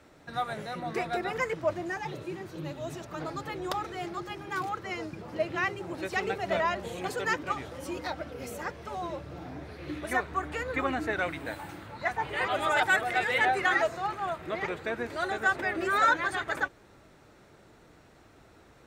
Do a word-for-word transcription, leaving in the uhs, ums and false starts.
No vendemos, que, no que vengan y por de nada les tiren sus negocios cuando no traen orden, no traen una orden legal, ni judicial, ni federal. Es un acto, sí, exacto. O sea, ¿por qué no? ¿Qué van a hacer ahorita? Ya están tirando, no, están, están, están tirando todo. No, pero ustedes... No nos dan permiso. No, pues,